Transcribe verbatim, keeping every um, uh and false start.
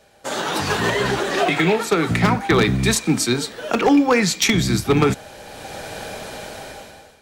He can also calculate distances and always chooses the most